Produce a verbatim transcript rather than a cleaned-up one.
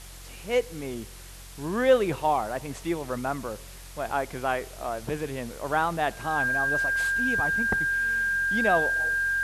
hit me really hard. I think Steve will remember, because I, I uh, visited him around that time, and I was just like, Steve, I think, we, you know,